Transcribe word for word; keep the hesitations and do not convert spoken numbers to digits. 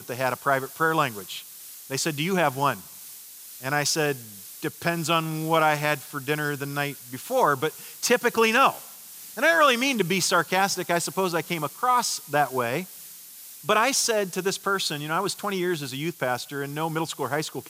they had a private prayer language. They said, do you have one? And I said, depends on what I had for dinner the night before, but typically no. And I don't really mean to be sarcastic. I suppose I came across that way. But I said to this person, you know, I was twenty years as a youth pastor, and no middle school or high school